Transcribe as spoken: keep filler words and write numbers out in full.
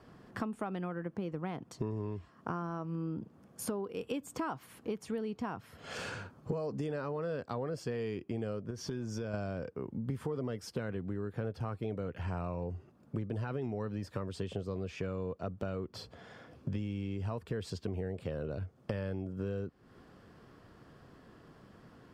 come from in order to pay the rent. Mm-hmm. Um, so it's tough. It's really tough. Well, Dina, I want to I want to say, you know, this is uh, before the mic started, we were kind of talking about how we've been having more of these conversations on the show about the healthcare system here in Canada and the